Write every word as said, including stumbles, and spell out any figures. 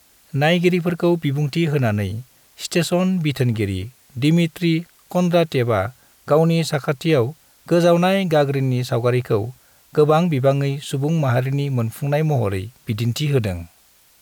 नायगिरिफोरखौ बिबुंथि होनानै, स्टेशन बिथोनगिरि दिमित्री क'न्ड्रात्येभआ गावनि साखाथियाव गोजावनाय गागरिननि सावगारिखौ गोबां बिबाङै सुबुं माहारिनि मोनफुंनाय महरै बिदिन्थि होदों।